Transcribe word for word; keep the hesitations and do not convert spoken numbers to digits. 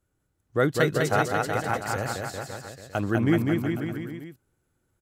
Rotate the tab to get access and remove